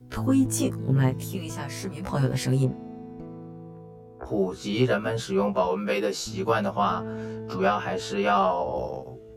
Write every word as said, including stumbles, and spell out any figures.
推进。我们来听一下市民朋友的声音。普及人们使用保温杯的习惯的话，主要还是要